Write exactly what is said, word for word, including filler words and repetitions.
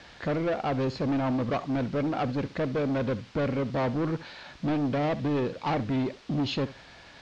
كر أبي سمينا مبرق ملبرن أبزر كب مدبر بابور من دا بعربي مشت